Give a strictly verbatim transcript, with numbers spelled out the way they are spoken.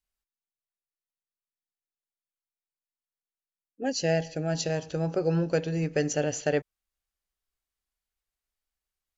Ma certo, ma certo, ma poi comunque tu devi pensare a stare